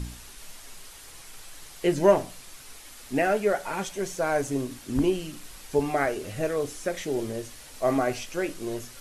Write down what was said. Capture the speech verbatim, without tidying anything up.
is wrong. Now you're ostracizing me for my heterosexualness or my straightness